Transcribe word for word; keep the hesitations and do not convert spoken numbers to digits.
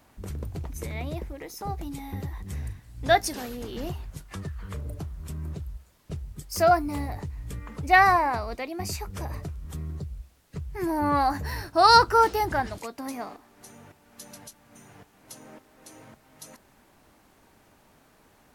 全員フル装備ね。どっちがいい？そうね。じゃあ踊りましょうか。もう方向転換のことよ。